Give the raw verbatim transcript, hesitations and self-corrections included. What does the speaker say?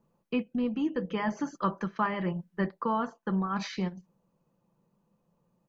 It may be the gases of the firing that caused the Martians.